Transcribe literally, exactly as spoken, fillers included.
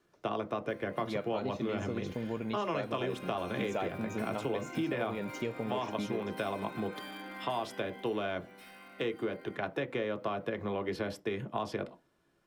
Tää aletaan tekemään kaksi ja puoli vuotta myöhemmin. No, no, tää oli just tällainen, ei tietenkään. Sulla on idea, vahva suunnitelma, mutta haasteet tulee, ei kyettykään tekemään jotain teknologisesti, asiat